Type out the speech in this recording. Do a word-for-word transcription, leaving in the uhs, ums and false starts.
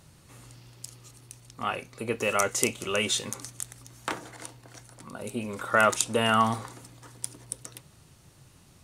Like, look at that articulation. Like, he can crouch down.